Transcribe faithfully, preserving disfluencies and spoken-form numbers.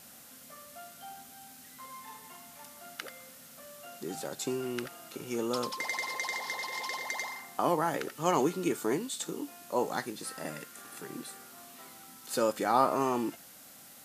This our team. Can heal up. Alright. Hold on. We can get friends too. Oh, I can just add friends. So if y'all um